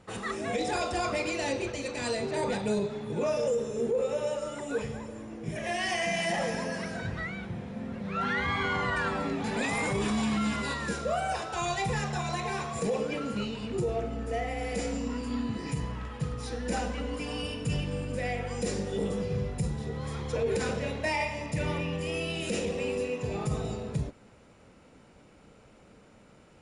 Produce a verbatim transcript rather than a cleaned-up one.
พี่ชอบชอบเพลงนี้เลยพี่ตีลังกาเลยชอบอยากดูว้าวว้าวเฮ้ต่อเลยค่ะต่อเลยค่ะฝนยังมีวันแรงฉันรักยังมีกินแบ่งเธอรักจะแบ่งจนนี้ไม่มีความ